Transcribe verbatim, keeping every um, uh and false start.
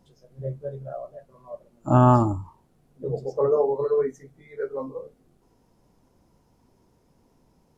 ఒక్కొక్కరుగా ఒక్కొక్కరుగా వైసీపీ